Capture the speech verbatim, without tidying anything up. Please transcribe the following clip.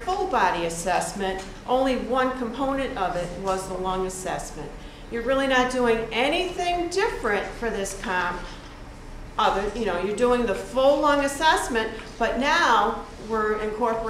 Full body assessment, only one component of it was the lung assessment. You're really not doing anything different for this comp. Other, you know, you're doing the full lung assessment, but now we're incorporating